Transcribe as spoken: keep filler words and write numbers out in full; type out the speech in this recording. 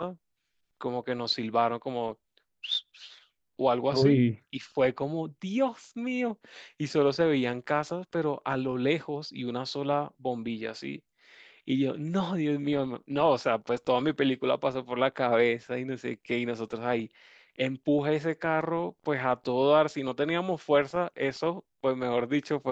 como que nos silbaron como o algo así. Uy. Y fue como, Dios mío. Y solo se veían casas, pero a lo lejos y una sola bombilla así. Y yo, no, Dios mío, no, o sea, pues toda mi película pasó por la cabeza y no sé qué, y nosotros ahí, empuje ese carro, pues a todo dar, si no teníamos fuerza, eso, pues mejor dicho, fue